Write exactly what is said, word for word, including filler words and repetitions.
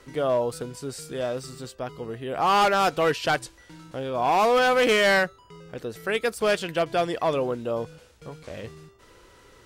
go, since this, yeah, this is just back over here. Oh no, door's shut. I'm gonna go all the way over here. Hit this freaking switch and jump down the other window. Okay.